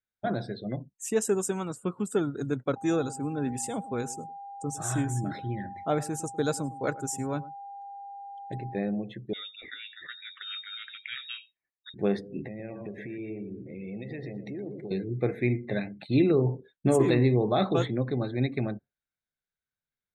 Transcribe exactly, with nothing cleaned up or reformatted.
semanas eso, ¿no? Sí, hace dos semanas. Fue justo el, el del partido de la segunda división, fue eso. Entonces Ah, sí, sí. imagínate. A veces esas peleas son fuertes igual. Hay que tener mucho cuidado. Pues tener un perfil, eh, en ese sentido, pues un perfil tranquilo. No te Sí, digo bajo, va- sino que más bien hay que mantener